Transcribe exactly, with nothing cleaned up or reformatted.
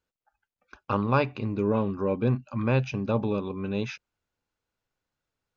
Unlike in the round robin, a match in double elimination